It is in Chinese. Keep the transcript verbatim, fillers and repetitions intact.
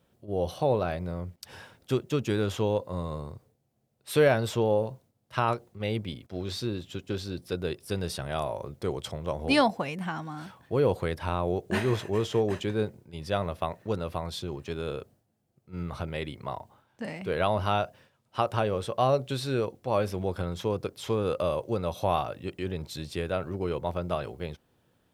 我后来呢，就就觉得说，嗯，虽然说他 maybe 不是就就是真的真的想要对我冲撞，你有回他吗？我有回他，我我就我就说，我觉得你这样的方问的方式，我觉得嗯很没礼貌。对对，然后他他他有说啊，就是不好意思，我可能说的说的呃问的话有有点直接，但如果有冒犯到你，我跟你说。